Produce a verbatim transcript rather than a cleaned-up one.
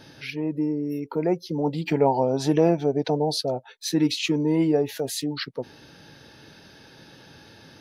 J'ai des collègues qui m'ont dit que leurs, heu, élèves avaient tendance à sélectionner et à effacer ou je sais pas